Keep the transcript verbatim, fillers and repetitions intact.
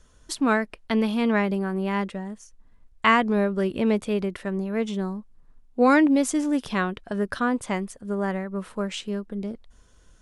postmark and the handwriting on the address, admirably imitated from the original, warned Missus Lecount of the contents of the letter before she opened it.